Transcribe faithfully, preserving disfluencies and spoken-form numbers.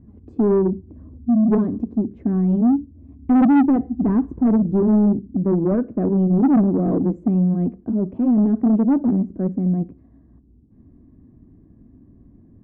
to want to keep trying. And I think that that's part of doing the work that we need in the world, is saying, like, okay, I'm not going to give up on this person. Like,